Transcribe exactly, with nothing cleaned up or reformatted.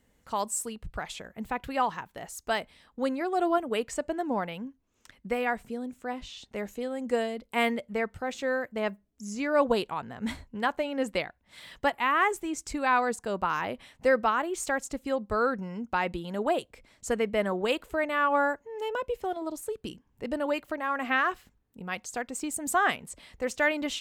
called sleep pressure. In fact, we all have this, but when your little one wakes up in the morning, they are feeling fresh, they're feeling good, and their pressure, they have zero weight on them. Nothing is there. But as these two hours go by, their body starts to feel burdened by being awake. So they've been awake for an hour, they might be feeling a little sleepy. They've been awake for an hour and a half, you might start to see some signs. They're starting to